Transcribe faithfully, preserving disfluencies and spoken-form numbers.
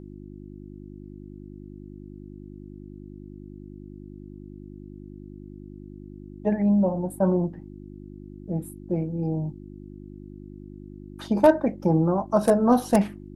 Qué lindo, honestamente. Este, fíjate que no, o sea, no sé.